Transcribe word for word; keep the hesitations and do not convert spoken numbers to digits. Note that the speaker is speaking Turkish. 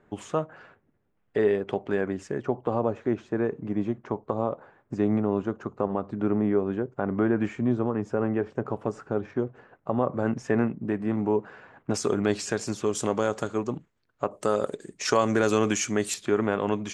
bulsa, e, toplayabilse çok daha başka işlere girecek, çok daha zengin olacak, çok daha maddi durumu iyi olacak. Yani böyle düşündüğü zaman insanın gerçekten kafası karışıyor. Ama ben senin dediğin bu nasıl ölmek istersin sorusuna bayağı takıldım. Hatta şu an biraz onu düşünmek istiyorum. Yani onu